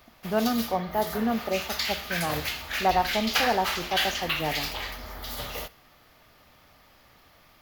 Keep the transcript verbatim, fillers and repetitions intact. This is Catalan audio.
Donen compte d'una empresa excepcional: la defensa de la ciutat assetjada.